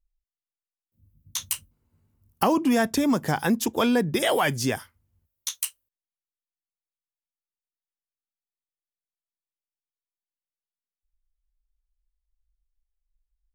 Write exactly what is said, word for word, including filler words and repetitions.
Audu ya taimaka an ci ƙwallo da yawa jiya.